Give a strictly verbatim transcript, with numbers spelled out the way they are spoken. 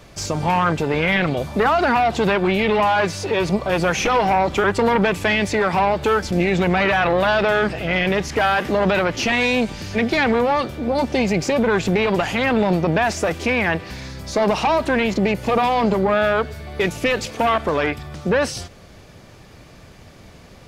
some harm to the animal. The other halter that we utilize is, is our show halter. It's a little bit fancier halter. It's usually made out of leather, and it's got a little bit of a chain. And again, we want, want these exhibitors to be able to handle them the best they can. So the halter needs to be put on to where it fits properly. This